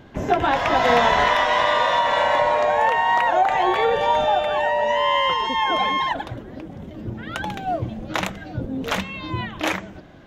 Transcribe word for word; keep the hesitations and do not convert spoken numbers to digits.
So much, everyone. All right, here we go.